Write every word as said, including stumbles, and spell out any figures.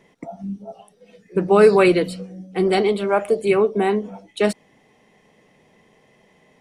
The boy waited, and then interrupted the old man just